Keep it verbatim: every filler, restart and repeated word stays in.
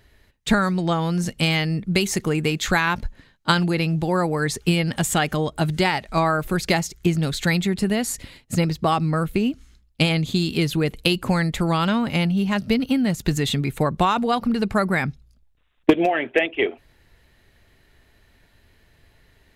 term loans, and basically they trap unwitting borrowers in a cycle of debt. Our first guest is no stranger to this. His name is Bob Murphy, and he is with Acorn Toronto, and he has been in this position before. Bob, welcome to the program. Good morning. Thank you.